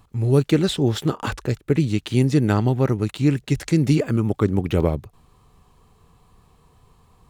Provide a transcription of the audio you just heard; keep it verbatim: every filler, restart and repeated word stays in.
موکلس اوس نہٕ اتھ کتھِ پیٹھ یقین ز نامور وکیل کتھ کٔنۍ دِیہ امہ مقدمک جواب۔